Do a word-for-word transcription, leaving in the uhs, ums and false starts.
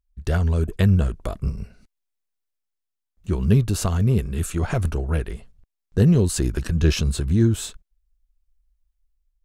Download EndNote button. You'll need to sign in if you haven't already. Then you'll see the conditions of use,